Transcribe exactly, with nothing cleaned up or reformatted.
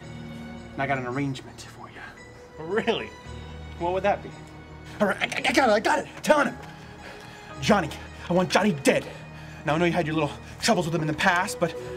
And I got an arrangement for you. Really? What would that be? All right, I, I got it, I got it. I'm telling him. Johnny, I want Johnny dead. Now, I know you had your little troubles with him in the past, but